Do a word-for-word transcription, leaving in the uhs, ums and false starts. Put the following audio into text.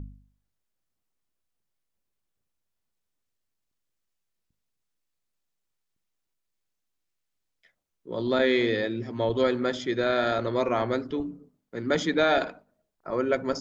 والله الموضوع المشي ده انا مره عملته. المشي ده اقول لك مثلا